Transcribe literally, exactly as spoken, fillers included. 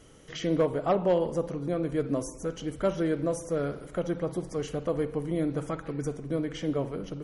księgowy albo zatrudniony w jednostce, czyli w każdej jednostce, w każdej placówce oświatowej powinien de facto być zatrudniony księgowy, żeby